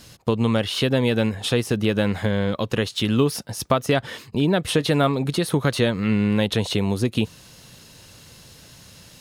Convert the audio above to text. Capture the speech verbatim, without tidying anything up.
pod numer siedem jeden sześćset jeden o treści luz, spacja i napiszecie nam, gdzie słuchacie najczęściej muzyki.